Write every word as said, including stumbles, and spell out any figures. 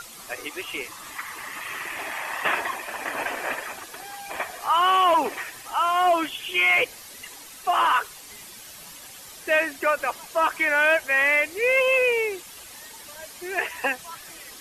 Heavy shit. Oh! Oh shit! Fuck! That's got the fucking hurt, man!